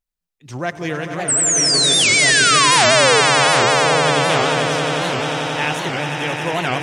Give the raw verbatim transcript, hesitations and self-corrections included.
directly or indirectly related to the fact that ask him, you know, growing up,